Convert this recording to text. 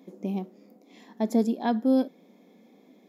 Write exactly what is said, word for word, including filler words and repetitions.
सकते हैं। अच्छा जी, अब